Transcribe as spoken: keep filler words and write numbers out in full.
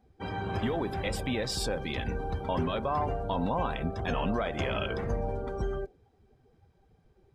You're with S B S Serbian, on mobile, online and on radio.